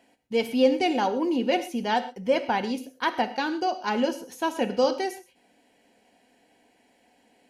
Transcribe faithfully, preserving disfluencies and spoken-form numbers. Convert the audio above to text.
defiende la Universidad de París atacando a los sacerdotes